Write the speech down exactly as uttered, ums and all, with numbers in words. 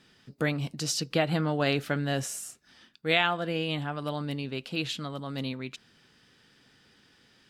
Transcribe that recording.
bring, just to get him away from this reality and have a little mini vacation, a little mini retreat.